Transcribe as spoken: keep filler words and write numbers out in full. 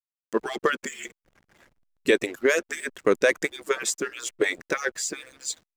property, getting credit, protecting investors, paying taxes,